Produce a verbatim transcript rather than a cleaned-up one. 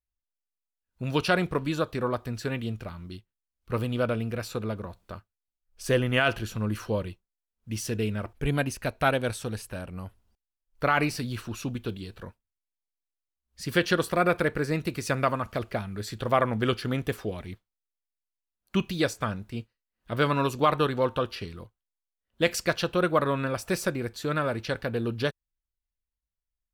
Un vociare improvviso attirò l'attenzione di entrambi. Proveniva dall'ingresso della grotta. Selene e altri sono lì fuori, disse Deinar prima di scattare verso l'esterno. Traris gli fu subito dietro. Si fecero strada tra i presenti che si andavano accalcando e si trovarono velocemente fuori. Tutti gli astanti avevano lo sguardo rivolto al cielo. L'ex cacciatore guardò nella stessa direzione alla ricerca dell'oggetto